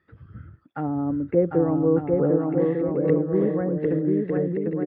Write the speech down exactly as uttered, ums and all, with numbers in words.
Um, gave their own little, gave their own little, they rearranged the music.